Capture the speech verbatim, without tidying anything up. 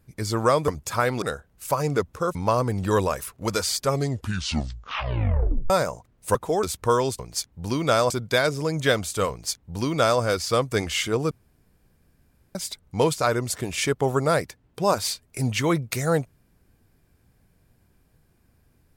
is around the time learner. Find the perfect mom in your life with a stunning piece of Nile. For Corus Pearl Stones, Blue Nile has dazzling gemstones. Blue Nile has something she'll attest. Most items can ship overnight. Plus, enjoy guaranteed